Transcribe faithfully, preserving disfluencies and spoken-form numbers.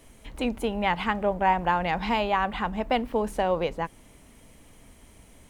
จริงๆเนี่ยทางโรงแรมเราเนี่ยพยายามทำให้เป็น full service